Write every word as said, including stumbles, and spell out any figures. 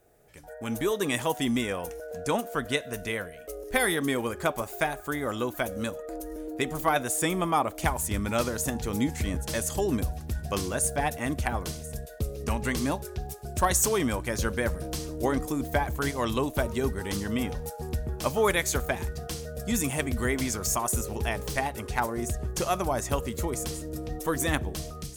When building a healthy meal, don't forget the dairy. Pair your meal with a cup of fat-free or low-fat milk. They provide the same amount of calcium and other essential nutrients as whole milk, but less fat and calories. Don't drink milk? Try soy milk as your beverage, or include fat-free or low-fat yogurt in your meal. Avoid extra fat. Using heavy gravies or sauces will add fat and calories to otherwise healthy choices. For example,